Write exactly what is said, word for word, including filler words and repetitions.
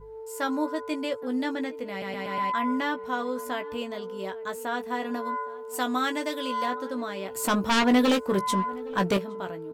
സമൂഹത്തിന്റെ ഉന്നമനത്തിനായി അണ്ണാ ഭാവു സാഠെ നൽകിയ അസാധാരണവും സമാനതകളില്ലാത്തതുമായ സംഭാവനകളെക്കുറിച്ചും അദ്ദേഹം പറഞ്ഞു.